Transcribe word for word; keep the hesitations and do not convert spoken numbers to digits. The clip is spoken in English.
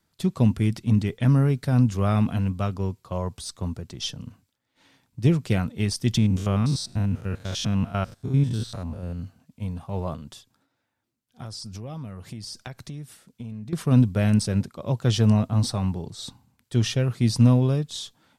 to compete in the American Drum and Bugle Corps competition. Dirk-Jan is teaching drums and percussion at Eindhoven in Holland. As drummer, he is active in different bands and occasional ensembles. To share his knowledge